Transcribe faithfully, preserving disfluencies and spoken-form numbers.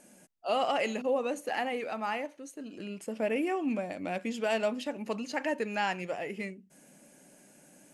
اه اه، اللي هو بس انا يبقى معايا فلوس ال- السفرية، وما ما فيش بقى، لو مش ه- ما فاضلش حاجة هتمنعني بقى يعني.